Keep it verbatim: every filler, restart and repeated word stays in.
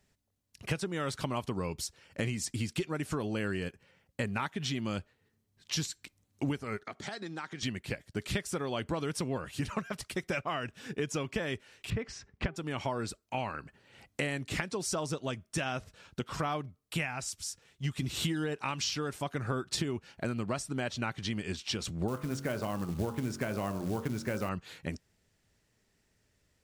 Kenta Miura's coming off the ropes, and he's he's getting ready for a lariat, and Nakajima just with a, a patent Nakajima kick, the kicks that are like, brother, it's a work. You don't have to kick that hard. It's okay. Kicks Kenta Miyahara's arm, and Kento sells it like death. The crowd gasps. You can hear it. I'm sure it fucking hurt too. And then the rest of the match, Nakajima is just working this guy's arm and working this guy's arm and working this guy's arm, and